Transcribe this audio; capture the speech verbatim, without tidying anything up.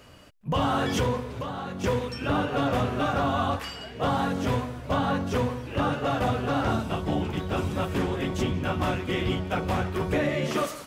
बाजो बाजो ला ला ला ला ला, bacio, bacio, la la la la la, Napolitana, Fiorentina, Margherita, quattro queijos.